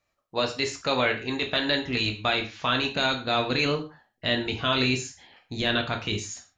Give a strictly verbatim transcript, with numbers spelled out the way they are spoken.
was discovered independently by Fanica Gavril and Mihalis Yannakakis.